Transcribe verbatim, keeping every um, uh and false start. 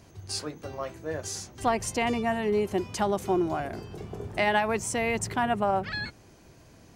sleeping like this. It's like standing underneath a telephone wire. And I would say it's kind of a